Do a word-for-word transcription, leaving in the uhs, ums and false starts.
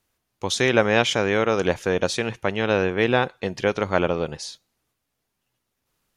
Posee la medalla de oro de la Federación Española de Vela entre otros galardones.